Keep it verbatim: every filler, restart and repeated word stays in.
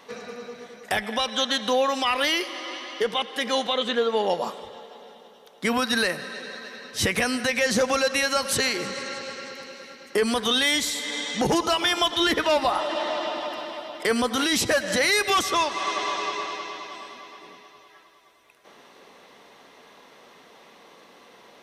একবার যদি দৌড় মারি এপার থেকে ওপারে চলে দেবো বাবা, কি বুঝলে? সেখান থেকে এসে বলে দিয়ে যাচ্ছি এ মজলিস বহু দামি মজলিস বাবা। এ মজলিসে যেই বসুক